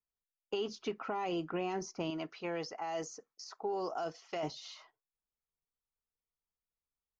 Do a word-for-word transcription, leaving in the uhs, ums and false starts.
H. de Cry Gramstein appears as School of Fish.